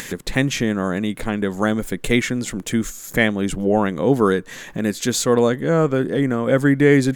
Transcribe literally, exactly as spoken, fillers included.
of tension or any kind of ramifications from two families warring over it. And it's just sort of like, oh, the you know, every day is a